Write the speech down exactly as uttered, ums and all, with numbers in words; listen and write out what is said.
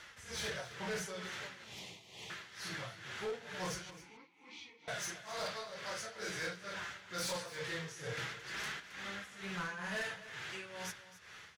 Você chegar conversando, como você você fala, fala, fala, se apresenta, o pessoal sabe quem você é. Meu nome é Mara, eu